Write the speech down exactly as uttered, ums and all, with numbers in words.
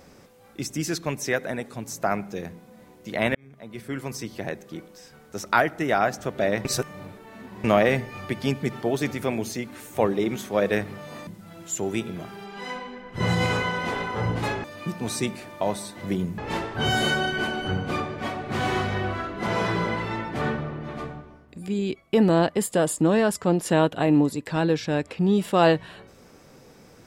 ist dieses Konzert eine Konstante, die einem ein Gefühl von Sicherheit gibt. Das alte Jahr ist vorbei, das neue beginnt mit positiver Musik, voll Lebensfreude, so wie immer. Mit Musik aus Wien. Wie immer ist das Neujahrskonzert ein musikalischer Kniefall.